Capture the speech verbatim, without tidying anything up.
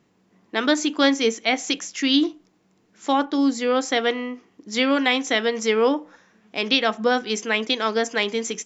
number sequence is S six three four two zero seven zero nine seven zero and date of birth is nineteen August nineteen sixty